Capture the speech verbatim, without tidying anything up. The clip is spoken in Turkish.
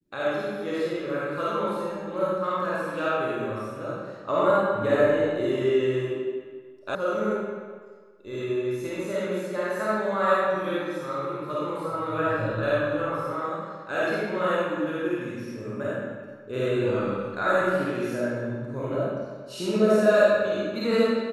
erkek ya şey hani kadın olsaydı buna tam tersi bir cevap verirdim aslında. Ama yani e, kadının e, seni sevmesi, yani sen de ona ayak uydurabilirsin, anladın mı? Kadın olsan ona belki ayak uyduramazsın ama erkek buna ayak uydurabilir diye düşünüyorum ben. E, aynı fikirdeyiz seninle bu, bu konuda. Şimdi mesela bir, bir de